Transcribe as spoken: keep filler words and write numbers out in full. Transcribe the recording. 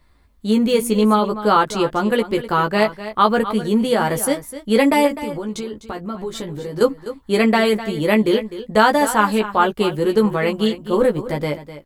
இந்திய சினிமாவுக்கு ஆற்றிய பங்களிப்பிற்காக அவருக்கு இந்திய அரசு இரண்டாயிரத்தி ஒன்றில் பத்ம பூஷன் விருதும், இரண்டாயிரத்தி இரண்டில் தாதாசாகேப் பால்கே விருதும் வழங்கி கௌரவித்தது.